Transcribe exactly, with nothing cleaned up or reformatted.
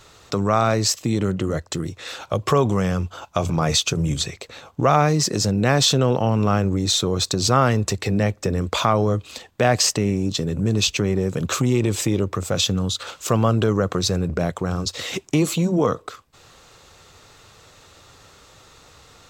the Rise Theater Directory, a program of Maestro Music. Rise is a national online resource designed to connect and empower backstage and administrative and creative theater professionals from underrepresented backgrounds. If you work